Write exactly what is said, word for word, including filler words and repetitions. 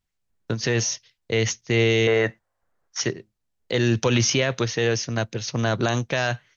Entonces, este, se- el policía pues es una persona blanca